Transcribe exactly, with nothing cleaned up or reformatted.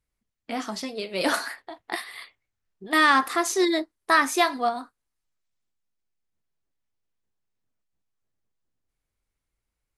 哎，好像也没有。那它是大象吗？